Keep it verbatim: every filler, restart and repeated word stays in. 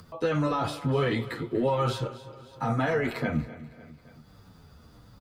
Them last week was American.